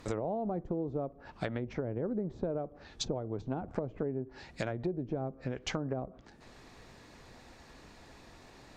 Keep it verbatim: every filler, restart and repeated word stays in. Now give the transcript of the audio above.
With all my tools up, I made sure I had everything set up so I was not frustrated, and I did the job, and it turned out